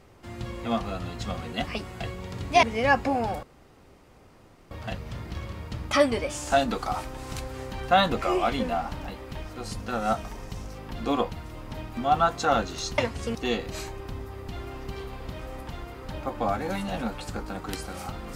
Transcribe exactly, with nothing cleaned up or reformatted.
山札の一番上ね。はい、はい、じゃあこちらボーン。はい、タウンドです。タウンドかタウンドか悪いな。はい、そしたらドロマナチャージしてパパあれがいないのがきつかったな。クリスタが